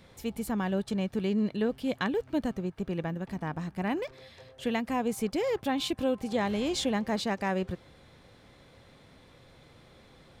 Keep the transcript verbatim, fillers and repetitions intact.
විත්ති සමාලෝචනය තුළින් ලෝකයේ අලුත්ම තතු විත්ති පිළිබඳව කතා බහ කරන්න ශ්‍රී ලංකාවේ සිට ප්‍රංශ ප්‍රවෘත්ති ජාලයේ ශ්‍රී ලංකා ශාඛාවේ